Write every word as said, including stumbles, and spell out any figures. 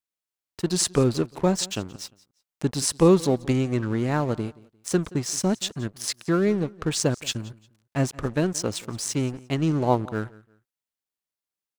to dispose of questions, the disposal being in reality simply such an obscuring of perception as prevents us from seeing any longer.